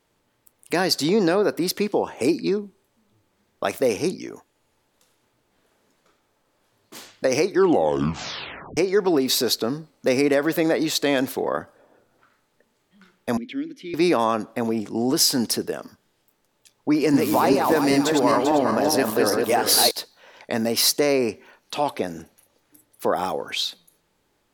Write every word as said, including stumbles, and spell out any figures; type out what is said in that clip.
Guys, do you know that these people hate you? Like, they hate you. They hate your life, hate your belief system. They hate everything that you stand for. And we turn the T V on and we listen to them. We invite them into our home as if they're a guest. And they stay talking for hours.